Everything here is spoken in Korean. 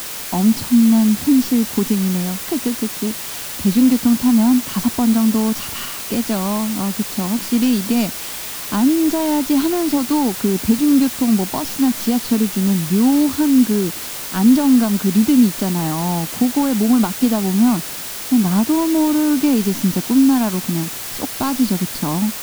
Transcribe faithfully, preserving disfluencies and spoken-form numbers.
엄청난 현실 고증이네요. 끄끄끄끄. 대중교통 타면 다섯 번 정도 자다 깨져. 어, 그쵸. 확실히 이게 앉아야지 하면서도 그 대중교통 뭐 버스나 지하철이 주는 묘한 그 안정감, 그 리듬이 있잖아요. 그거에 몸을 맡기다 보면 나도 모르게 이제 진짜 꿈나라로 그냥 쏙 빠지죠. 그쵸.